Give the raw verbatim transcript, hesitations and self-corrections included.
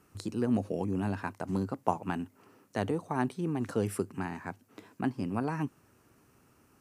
คิดเรื่องโมโหอยู่นั่นแหละครับแต่มือก็ปอกมันแต่ด้วยความที่มันเคยฝึกมาครับมันเห็นว่าร่าง